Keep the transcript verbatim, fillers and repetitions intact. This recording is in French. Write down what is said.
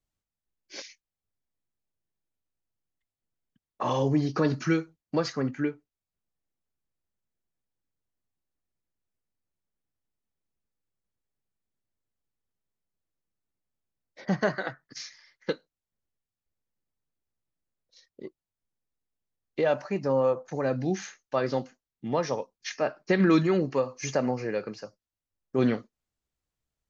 Oh oui, quand il pleut. Moi, c'est quand il pleut. Et et après, dans, pour la bouffe, par exemple, moi, genre, je sais pas, t'aimes l'oignon ou pas? Juste à manger, là, comme ça. L'oignon.